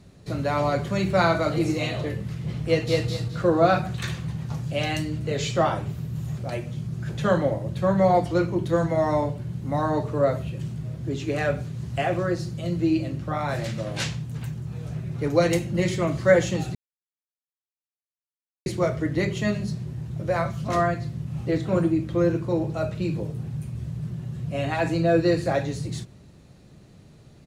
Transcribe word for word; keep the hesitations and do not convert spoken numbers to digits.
Some dialogue. twenty-five, I'll give you the answer. It, it's corrupt and there's strife, like turmoil, turmoil, political turmoil, moral corruption. Because you have avarice, envy, and pride involved. Okay, what initial impressions? What predictions about Florence? There's going to be political upheaval. And how does he know this? I just explained.